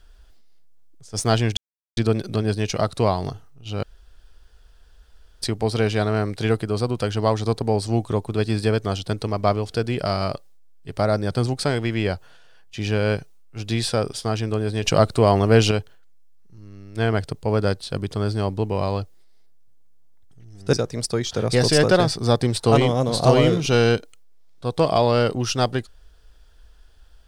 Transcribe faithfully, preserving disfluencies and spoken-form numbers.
sa snažím vždy doniesť niečo aktuálne. Že si ju pozrieš, ja neviem, tri roky dozadu, takže wow, že toto bol zvuk roku dvetisícdevätnásť, že tento ma bavil vtedy a je parádny. A ten zvuk sa vyvíja. Čiže vždy sa snažím doniesť niečo aktuálne. Vieš, že neviem, jak to povedať, aby to neznelo blbo, ale vtedy za tým stojíš teraz. Ja si aj teraz za tým stojím, áno, áno, stojím ale... že toto, ale už napríklad